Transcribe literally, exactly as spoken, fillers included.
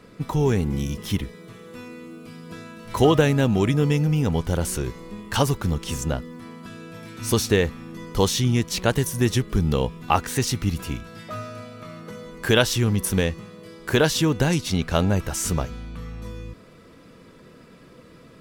公園に生きる。広大な森の恵みがもたらす家族の絆、そして都心へ地下鉄でじゅっぷんのアクセシビリティ。暮らしを見つめ、暮らしを第一に考えた住まい。